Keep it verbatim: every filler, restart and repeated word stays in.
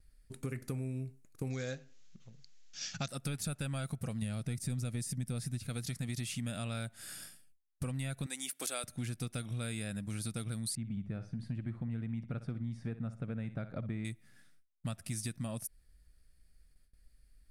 podpory k tomu, k tomu je. No. A, a to je třeba téma jako pro mě, jo? To chci jenom zavěsit, my to asi teďka ve třech nevyřešíme, ale pro mě jako není v pořádku, že to takhle je, nebo že to takhle musí být. Já si myslím, že bychom měli mít pracovní svět nastavený tak, aby matky s dětma od